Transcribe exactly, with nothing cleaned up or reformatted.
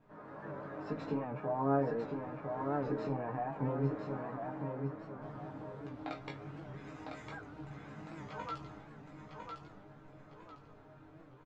sixteen inch wide, sixteen inch wide, sixteen and a half maybe, sixteen and a half maybe.